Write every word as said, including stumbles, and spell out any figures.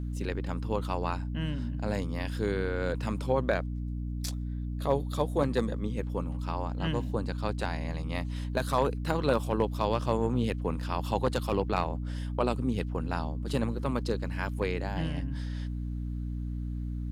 สิเลยไปทำโทษเขาวะ อืม อะไรอย่างเงี้ยคือทำโทษแบบเขาเขาควรจะแบบมีเหตุผลของเขาอ่ะเราก็ควรจะเข้าใจอะไรเงี้ยแล้วเขาถ้าเราเคารพเขาว่าเขามีเหตุผลเขาเขาก็จะเคารพเราว่าเราก็มีเหตุผลเราเพราะฉะนั้นมันก็ต้องมาเจอกันฮาล์ฟเวย์ได้